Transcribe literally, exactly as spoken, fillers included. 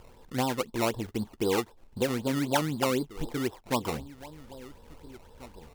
Now that blood has been spilled, there is only one way to the struggle.